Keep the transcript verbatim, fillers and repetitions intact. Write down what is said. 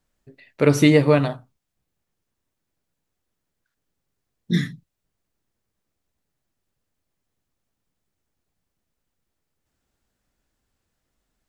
Pero sí es buena.